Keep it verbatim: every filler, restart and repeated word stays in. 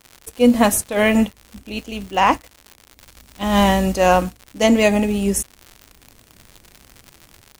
skin has turned completely black, and um, then we are going to be using